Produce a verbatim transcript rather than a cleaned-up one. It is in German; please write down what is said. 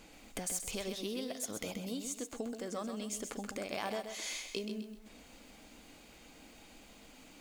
das Perihel, also der nächste Punkt der Sonne, nächste Punkt der Erde, in